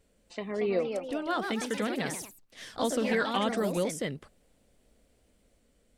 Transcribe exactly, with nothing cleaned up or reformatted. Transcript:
How are you? Doing well. Thanks for joining us. Also here, Audra Wilson.